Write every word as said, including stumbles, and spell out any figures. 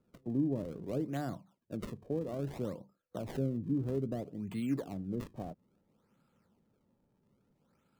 Blue Wire right now and support our show by saying you heard about Indeed on this podcast.